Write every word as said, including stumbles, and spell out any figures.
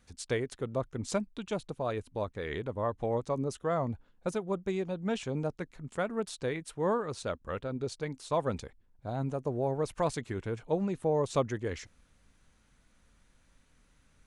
States could not consent to justify its blockade of our ports on this ground, as it would be an admission that the Confederate States were a separate and distinct sovereignty, and that the war was prosecuted only for subjugation.